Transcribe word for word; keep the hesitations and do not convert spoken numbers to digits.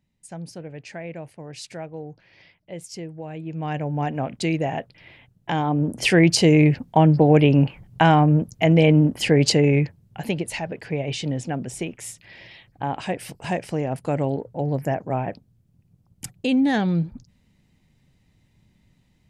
some sort of a trade-off or a struggle as to why you might or might not do that, um, through to onboarding, um, and then through to, I think it's habit creation as number six. Uh, hope, hopefully I've got all, all of that right. In um,